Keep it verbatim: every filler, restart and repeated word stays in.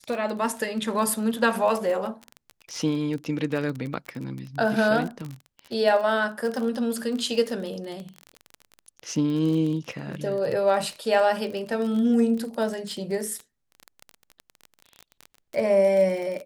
estourado bastante. Eu gosto muito da voz dela. Sim, o timbre dela é bem bacana mesmo. Aham. Diferentão. E ela canta muita música antiga também, né? Sim, cara. Então eu acho que ela arrebenta muito com as antigas. É,